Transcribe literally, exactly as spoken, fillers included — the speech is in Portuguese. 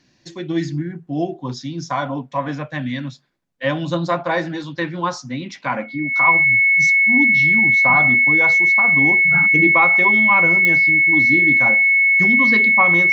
foi dois mil e pouco, assim, sabe? Ou talvez até menos. É, uns anos atrás mesmo teve um acidente, cara, que o carro explodiu, sabe? Foi assustador. Ele bateu num arame, assim, inclusive, cara, que um dos equipamentos